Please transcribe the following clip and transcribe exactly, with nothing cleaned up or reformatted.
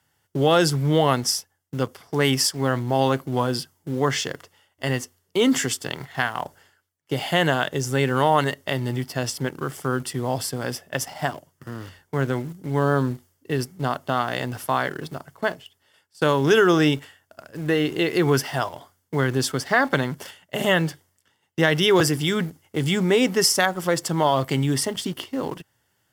was once the place where Moloch was worshipped. And it's interesting how Gehenna is later on in the New Testament referred to also as, as hell, mm. where the worm is not die and the fire is not quenched. So literally, uh, they it, it was hell where this was happening. And the idea was if you if you made this sacrifice to Moloch and you essentially killed,